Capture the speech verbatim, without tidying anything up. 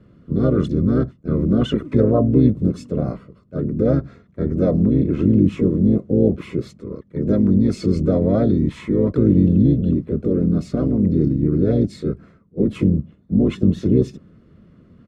Она рождена в наших первобытных страхах, тогда, когда мы жили еще вне общества, когда мы не создавали еще той религии, которая на самом деле является очень мощным средством